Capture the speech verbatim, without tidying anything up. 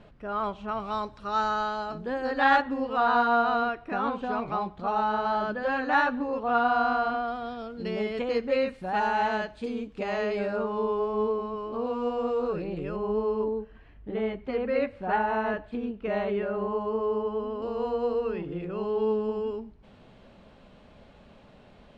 Quand j'en rentra de la bourra, quand j'en rentra de la bourra, l'été bé fatigué, oh, et oh, l'été bé fatigué, oh, et oh.